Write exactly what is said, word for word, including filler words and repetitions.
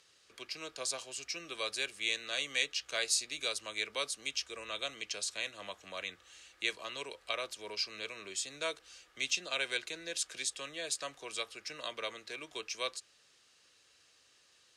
Պուչունը տասախոսություն դված էր Վիեննայի մեջ Կայսիդի գազմագերբած միջկրոնական միջազգային համակումարին եւ անոր արած որոշումներուն լույսին դակ միջին արևելքեն ներս քրիստոնյա իսլամ կորզակցություն ամբրամնտելու կոչված